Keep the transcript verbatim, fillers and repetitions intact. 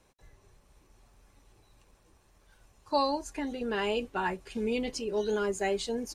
Calls can be made by community organizations